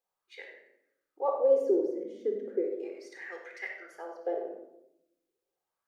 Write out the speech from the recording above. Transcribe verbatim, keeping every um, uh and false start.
What resources should the crew use to help protect themselves better?